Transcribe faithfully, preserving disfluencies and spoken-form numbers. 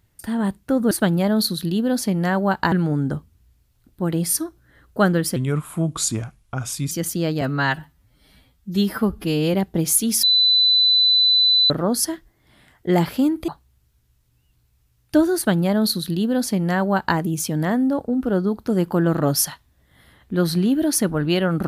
Estaba todo. Bañaron sus libros en agua al mundo. Por eso, cuando el señor Fucsia, así se hacía llamar, dijo que era preciso rosa, la gente... Todos bañaron sus libros en agua adicionando un producto de color rosa. Los libros se volvieron